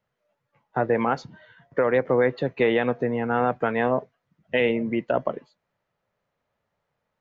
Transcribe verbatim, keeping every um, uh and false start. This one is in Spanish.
Además, Rory aprovecha que ella no tenía nada planeado e invita a Paris.